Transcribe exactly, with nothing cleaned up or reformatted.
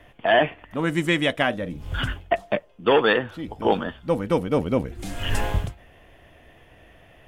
Eh? Dove vivevi a Cagliari? Eh, eh, dove? Sì, dove? Come? Dove, dove, dove, dove?